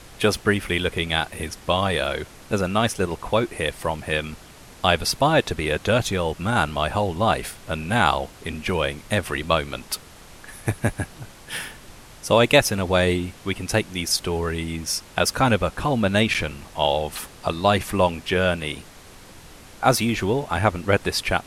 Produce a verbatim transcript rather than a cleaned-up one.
Just briefly looking at his bio, there's a nice little quote here from him. "I've aspired to be a dirty old man my whole life, and now enjoying every moment." So I guess in a way we can take these stories as kind of a culmination of a lifelong journey. As usual, I haven't read this chap